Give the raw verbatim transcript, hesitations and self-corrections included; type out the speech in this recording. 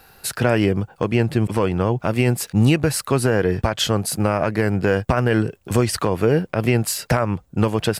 z krajem objętym wojną, a więc nie bez kozery, patrząc na agendę panel wojskowy, a więc tam nowoczesne